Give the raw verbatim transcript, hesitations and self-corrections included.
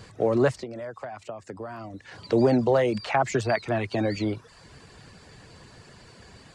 or lifting an aircraft off the ground, the wind blade captures that kinetic energy